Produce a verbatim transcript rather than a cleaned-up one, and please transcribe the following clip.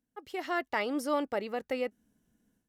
अस्माभ्यः time zone परिवर्तयत्।